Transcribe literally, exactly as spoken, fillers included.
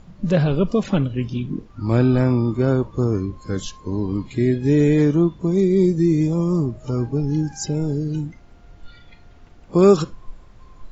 د هغه په فن غږیږو. ملنګه په کچکول کې دې روپۍ دی او په بل څه